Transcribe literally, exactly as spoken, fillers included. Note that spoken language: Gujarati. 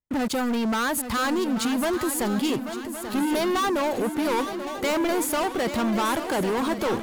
ભજવણીમાં સ્થાનિક જીવંત સંગીત હિમ્મેલાનો ઉપયોગ તેમણે સૌ પ્રથમવાર કર્યો હતો.